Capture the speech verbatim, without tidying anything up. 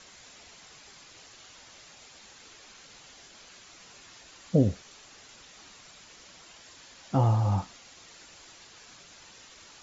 おう。ああ。